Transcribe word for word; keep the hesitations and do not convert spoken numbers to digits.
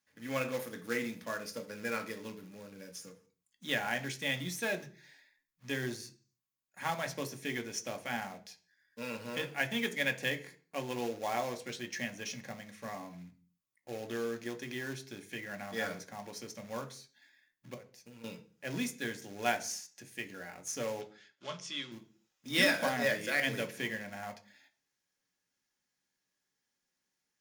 if you want to go for the grading part and stuff, and then I'll get a little bit more into that stuff. Yeah, I understand. You said there's, how am I supposed to figure this stuff out? Mm-hmm. It, I think it's going to take a little while, especially transition coming from older Guilty Gears to figuring out yeah. how this combo system works. But mm-hmm. at least there's less to figure out. So once you yeah, finally yeah, exactly. end up figuring it out,